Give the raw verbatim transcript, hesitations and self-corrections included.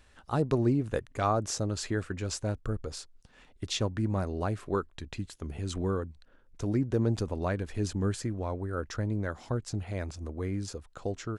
I believe that God sent us here for just that purpose. It shall be my life work to teach them His word, to lead them into the light of His mercy while we are training their hearts and hands in the ways of culture